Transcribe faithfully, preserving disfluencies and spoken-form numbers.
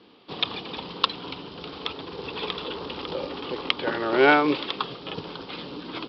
So, quick turn around.